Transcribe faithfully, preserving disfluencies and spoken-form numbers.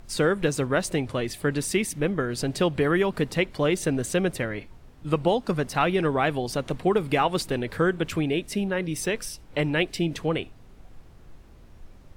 served as a resting place for deceased members until burial could take place in the cemetery. The bulk of Italian arrivals at the port of Galveston occurred between eighteen ninety-six and nineteen twenty.